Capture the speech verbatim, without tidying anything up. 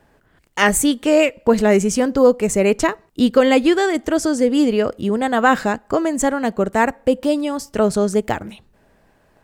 Así que, pues la decisión tuvo que ser hecha y con la ayuda de trozos de vidrio y una navaja comenzaron a cortar pequeños trozos de carne.